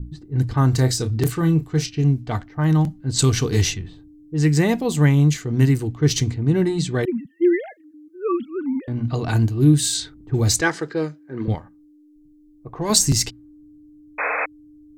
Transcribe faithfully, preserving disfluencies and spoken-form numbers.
in the context of differing Christian doctrinal and social issues. His examples range from medieval Christian communities writing in Al-Andalus to West Africa and more. Across these